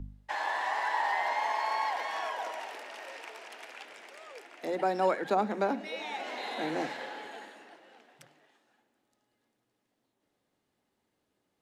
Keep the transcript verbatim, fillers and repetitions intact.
Anybody know what you're talking about? Amen.